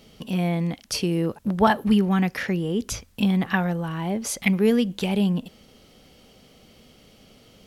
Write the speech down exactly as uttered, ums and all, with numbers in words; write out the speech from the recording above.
into what we want to create in our lives and really getting